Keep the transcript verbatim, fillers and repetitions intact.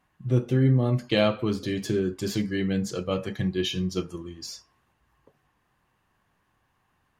The three-month gap was due to disagreements about the conditions of the lease.